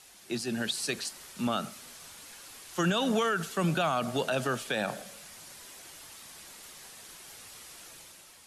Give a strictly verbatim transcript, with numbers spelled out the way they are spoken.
is in her sixth month. For no word from God will ever fail.